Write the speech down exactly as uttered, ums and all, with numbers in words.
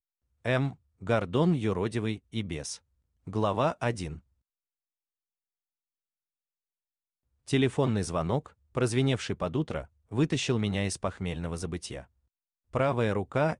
М. Гордон юродивый и бес. Глава один. Телефонный звонок, прозвеневший под утро, вытащил меня из похмельного забытья. Правая рука